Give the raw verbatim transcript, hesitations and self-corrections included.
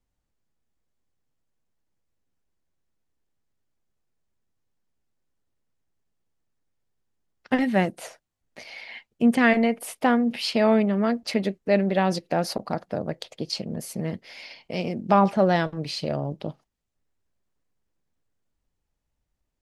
Evet. İnternetten bir şey oynamak çocukların birazcık daha sokakta vakit geçirmesini e, baltalayan bir şey oldu.